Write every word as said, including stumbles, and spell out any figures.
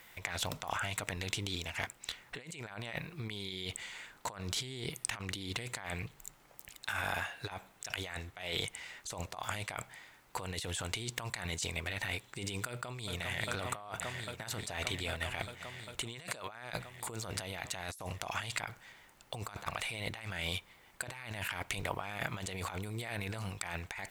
ในการส่งต่อให้ก็เป็นเรื่องที่ดีนะครับคือจริงๆแล้วเนี่ยมีคนที่ทำดีด้วยการรับจักรยานไปส่งต่อให้กับคนในชุมชนที่ต้องการจริงๆในประเทศไทยจริงๆก็ก็มีนะแล้วก็น่าสนใจทีเดียวนะครับทีนี้ถ้าเกิดว่าคุณสนใจอยากจะส่งต่อให้กับองค์กรต่างประเทศได้ไหมก็ได้นะครับเพียงแต่ว่ามันจะมีความยุ่งยากในเรื่องของการแพ็ค